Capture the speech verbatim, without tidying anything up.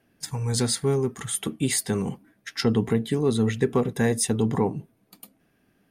Ми засвоїли просту істину, що добре діло завжди повертається добром.